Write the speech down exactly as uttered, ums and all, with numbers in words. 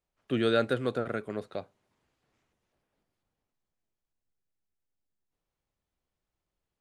tu yo de antes no te reconozca.